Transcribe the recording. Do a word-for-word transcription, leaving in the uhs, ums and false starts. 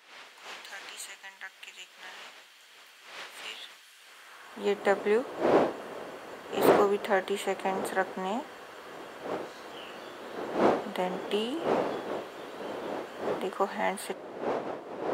Thirty second रख के देखना है। फिर ये W, इसको भी थर्टी सेकंड्स रखने। देन T, देखो हैंड से